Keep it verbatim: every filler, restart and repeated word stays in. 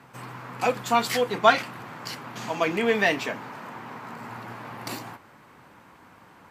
How to transport your bike on my new invention.